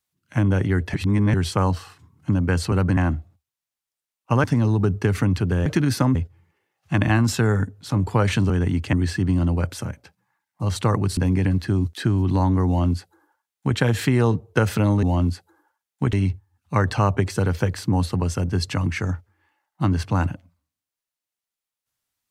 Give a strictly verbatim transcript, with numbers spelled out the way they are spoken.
and that you're taking in yourself in the best way that you can. I'd like to think a little bit different today. I'd like to do something and answer some questions that you can receiving on a website. I'll start with, then get into two longer ones, which I feel definitely ones, which are topics that affects most of us at this juncture on this planet.